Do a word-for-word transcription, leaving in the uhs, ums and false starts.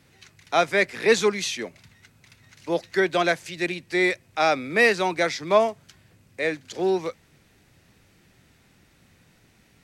avec résolution pour que dans la fidélité à mes engagements, elle trouve